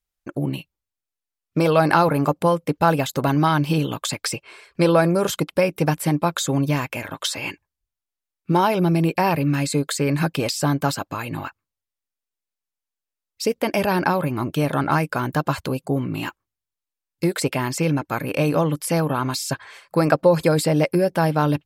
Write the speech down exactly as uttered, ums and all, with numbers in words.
Uni. Milloin aurinko poltti paljastuvan maan hillokseksi, milloin myrskyt peittivät sen paksuun jääkerrokseen. Maailma meni äärimmäisyyksiin hakiessaan tasapainoa. Sitten erään auringonkierron aikaan tapahtui kummia. Yksikään silmäpari ei ollut seuraamassa, kuinka pohjoiselle yötaivaalle